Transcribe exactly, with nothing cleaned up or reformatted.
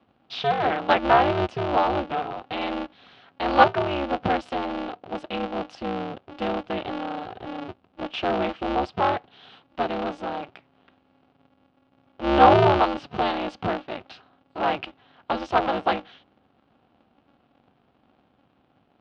Sure, like not even too long ago. And and luckily the person was able to deal with it in a, in a mature way for the most part. But it was like, no one on this planet is perfect. Like, I was just talking about this, like,